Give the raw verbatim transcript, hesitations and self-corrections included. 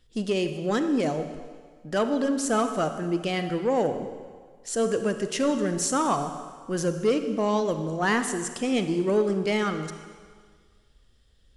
He gave one yelp, doubled himself up, and began to roll, so that what the children saw was a big ball of molasses candy rolling down